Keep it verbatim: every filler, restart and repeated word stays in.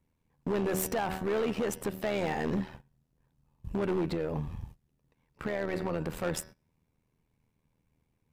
When the stuff really hits the fan, what do we do? Prayer is one of the first